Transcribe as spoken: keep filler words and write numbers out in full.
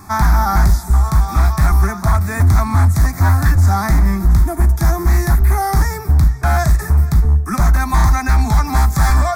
Not everybody come and take all the time. No, it can be a crime. Hey. Blow them out and them one more time.